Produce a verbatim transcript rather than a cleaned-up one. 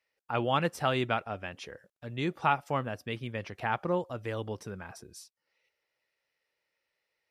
I want to tell you about Aventure, a new platform that's making venture capital available to the masses.